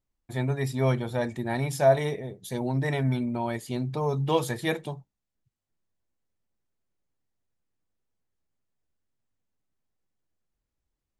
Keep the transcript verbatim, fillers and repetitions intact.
dieciocho, o sea, el Titanic sale, eh, se hunde en el mil novecientos doce, ¿cierto?